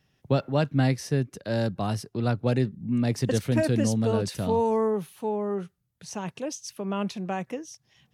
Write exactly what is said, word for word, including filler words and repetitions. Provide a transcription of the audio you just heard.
What what makes it uh, bus- like what it makes it it's different to a normal hotel? For for cyclists, for mountain bikers.